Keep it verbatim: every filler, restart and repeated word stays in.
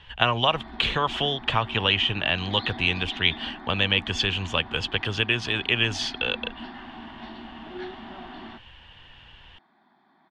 and a lot of careful calculation and look at the industry when they make decisions like this, because it is it, it is uh,